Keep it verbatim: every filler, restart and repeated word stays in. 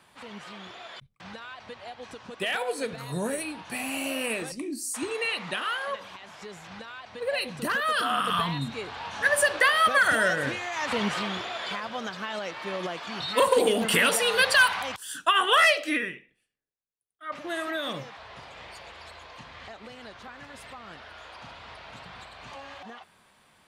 Not been able to put that was a great pass. You seen it, Dom? Look at that Dom. That is a Dommer. You have on the highlight feel like you have Ooh, to get Kelsey, good job. I like it. I'm playing with him. Atlanta trying to respond.